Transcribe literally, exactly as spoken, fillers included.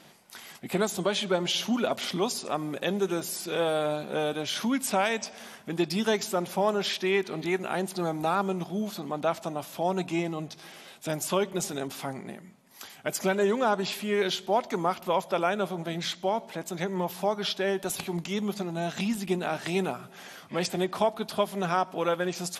Wir kennen das zum Beispiel beim Schulabschluss am Ende des, äh, der Schulzeit, wenn der Direx dann vorne steht und jeden Einzelnen beim Namen ruft und man darf dann nach vorne gehen und sein Zeugnis in Empfang nehmen. Als kleiner Junge habe ich viel Sport gemacht, war oft alleine auf irgendwelchen Sportplätzen und ich habe mir mal vorgestellt, dass ich umgeben bin von einer riesigen Arena. Und wenn ich dann den Korb getroffen habe oder wenn ich das